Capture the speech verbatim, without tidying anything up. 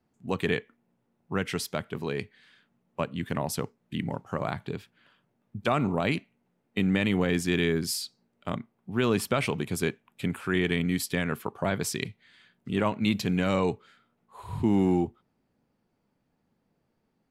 look at it retrospectively, but you can also be more proactive. Done right, in many ways, it is um, really special because it can create a new standard for privacy. You don't need to know who